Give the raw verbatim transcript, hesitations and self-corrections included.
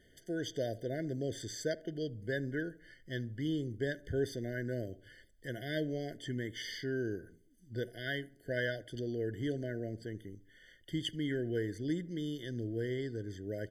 First off, that I'm the most susceptible bender and being bent person I know. And I want to make sure that I cry out to the Lord, heal my wrong thinking. Teach me your ways. Lead me in the way that is right.